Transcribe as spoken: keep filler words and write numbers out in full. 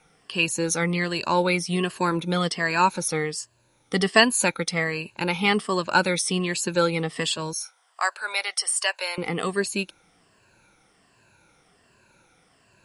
cases are nearly always uniformed military officers, the defense secretary and a handful of other senior civilian officials are permitted to step in and oversee